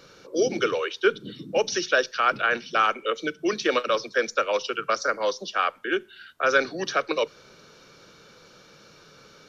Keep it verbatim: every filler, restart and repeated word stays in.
oben geleuchtet, ob sich vielleicht gerade ein Laden öffnet und jemand aus dem Fenster rausschüttet, was er im Haus nicht haben will. Also einen Hut hat man